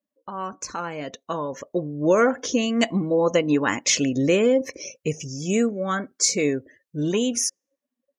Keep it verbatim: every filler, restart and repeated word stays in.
are tired of working more than you actually live, if you want to leave